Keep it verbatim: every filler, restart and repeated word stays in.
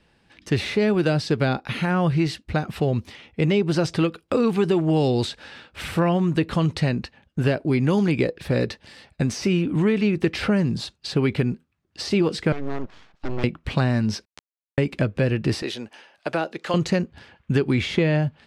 to share with us about how his platform enables us to look over the walls from the content that we normally get fed and see really the trends so we can see what's going on and make plans, make a better decision about the content that we share